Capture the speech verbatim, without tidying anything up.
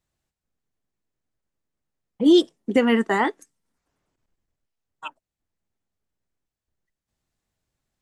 ¿Y de verdad?